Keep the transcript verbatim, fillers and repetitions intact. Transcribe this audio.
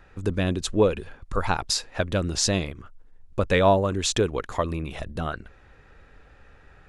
The bandits would, perhaps, have done the same, but they all understood what Carlini had done.